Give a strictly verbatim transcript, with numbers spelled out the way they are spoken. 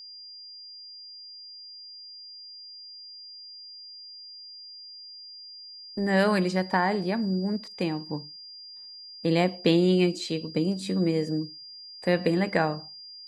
Não, ele já tá ali há muito tempo. Ele é bem antigo, bem antigo mesmo. Então é bem legal.